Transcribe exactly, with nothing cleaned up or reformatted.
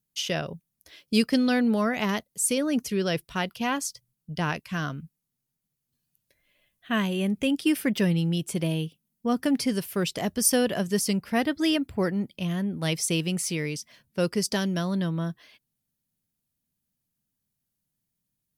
show. You can learn more at sailing through life podcast dot com. Hi, and thank you for joining me today. Welcome to the first episode of this incredibly important and life-saving series focused on melanoma.